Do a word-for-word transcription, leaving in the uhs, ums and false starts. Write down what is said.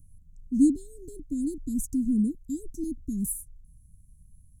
রিবাউন্ডের পরের পাসটি হল outlet pass.